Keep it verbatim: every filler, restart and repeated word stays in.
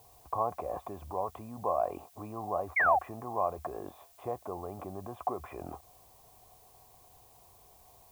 Podcast is brought to you by Real Life Captioned Eroticas. Check the link in the description.